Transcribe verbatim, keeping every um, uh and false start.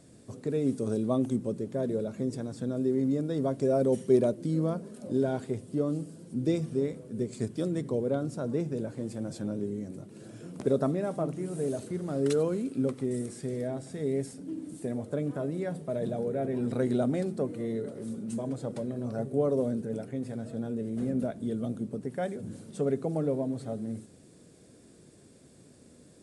los créditos del Banco Hipotecario de la Agencia Nacional de Vivienda y va a quedar operativa la gestión, desde, de gestión de cobranza desde la Agencia Nacional de Vivienda. Pero también a partir de la firma de hoy lo que se hace es, tenemos treinta días para elaborar el reglamento que vamos a ponernos de acuerdo entre la Agencia Nacional de Vivienda y el Banco Hipotecario sobre cómo lo vamos a administrar.